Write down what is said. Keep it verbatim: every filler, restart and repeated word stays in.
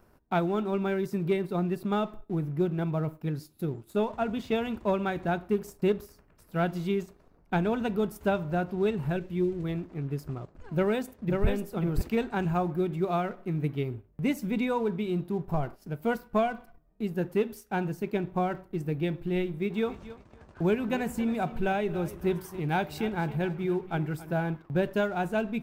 I won all my recent games on this map with good number of kills too. So I'll be sharing all my tactics, tips, strategies, and all the good stuff that will help you win in this map. The rest depends on your skill and how good you are in the game. This video will be in two parts. The first part is the tips and the second part is the gameplay video, where you're gonna see me apply those tips in action and help you understand better, as I'll be